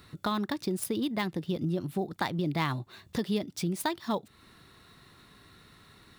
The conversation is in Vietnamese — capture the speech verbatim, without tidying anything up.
còn các chiến sĩ đang thực hiện nhiệm vụ tại biển đảo, thực hiện chính sách hậu